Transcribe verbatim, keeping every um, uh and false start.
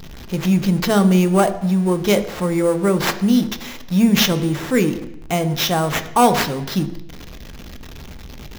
If you can tell me what you will get for your roast meat, you shall be free, and shall also keep